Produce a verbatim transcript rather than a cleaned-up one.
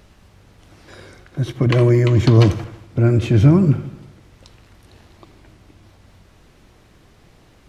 Let's put our usual branches on.